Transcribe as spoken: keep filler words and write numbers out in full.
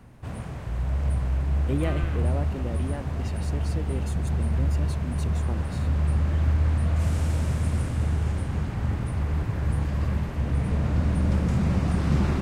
Ella esperaba que le haría deshacerse de sus tendencias homosexuales.